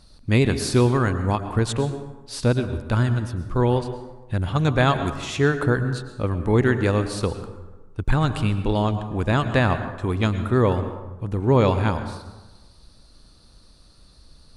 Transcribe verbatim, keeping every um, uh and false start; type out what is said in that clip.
made of silver and rock crystal, studded with diamonds and pearls, and hung about with sheer curtains of embroidered yellow silk. The palanquin belonged, without doubt, to a young girl of the royal house.